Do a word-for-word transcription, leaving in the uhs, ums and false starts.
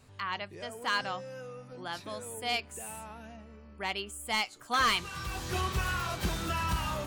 Out of the saddle. Level six. Ready, set, climb.